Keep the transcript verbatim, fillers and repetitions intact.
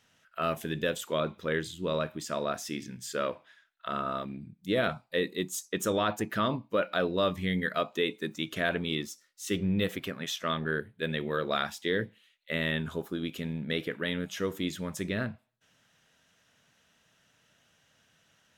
uh, for the dev squad players as well, like we saw last season. So um, yeah, it, it's it's a lot to come, but I love hearing your update that the academy is significantly stronger than they were last year, and hopefully we can make it rain with trophies once again.